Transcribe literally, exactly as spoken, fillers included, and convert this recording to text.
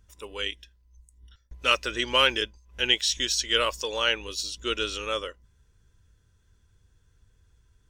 to wait. Not that he minded. Any excuse to get off the line was as good as another.